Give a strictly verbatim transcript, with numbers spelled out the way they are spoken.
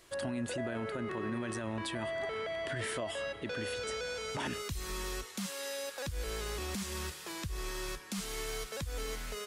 Strong and Fit by Antoine pour de nouvelles aventures, plus fort et plus fit. Bam!